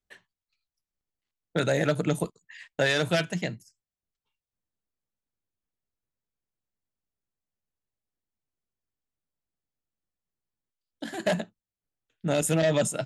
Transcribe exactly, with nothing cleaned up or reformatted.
Pero todavía lo, lo, jue- todavía lo juega harta gente. No, eso no va a pasar.